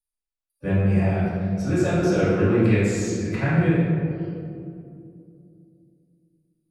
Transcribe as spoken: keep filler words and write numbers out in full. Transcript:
Then we have so this episode really gets it kind of